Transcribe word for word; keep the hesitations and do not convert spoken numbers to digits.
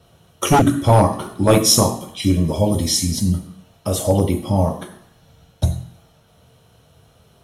Crook Park lights up during the holiday season as Holiday Park.